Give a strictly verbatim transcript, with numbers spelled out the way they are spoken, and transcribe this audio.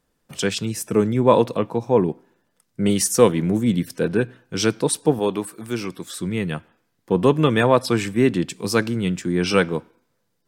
Wcześniej stroniła od alkoholu. Miejscowi mówili wtedy, że to z powodów wyrzutów sumienia. Podobno miała coś wiedzieć o zaginięciu Jerzego.